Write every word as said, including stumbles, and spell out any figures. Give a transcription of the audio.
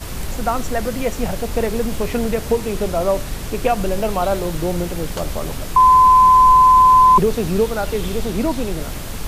Saddam celebrity ऐसी हरकत करे, अगले दिन सोशल मीडिया खोल के अंदाजा हो कि क्या ब्लेंडर मारा, लोग दो मिनट में इस बार फॉलो कर। जीरो से जीरो बनाते, जीरो से हीरो क्यों नहीं बनाते?